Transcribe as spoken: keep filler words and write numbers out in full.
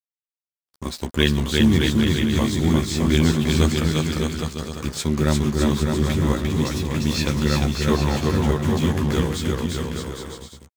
Наступлением времени позволить себе легкий завтрак. пятьсот граммов пива, пятьдесят граммов черного,